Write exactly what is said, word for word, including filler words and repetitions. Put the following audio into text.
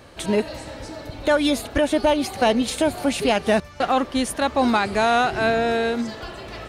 To jest, proszę Państwa, Mistrzostwo Świata. Orkiestra pomaga e,